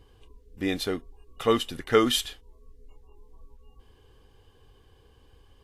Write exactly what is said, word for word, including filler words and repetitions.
being so close to the coast.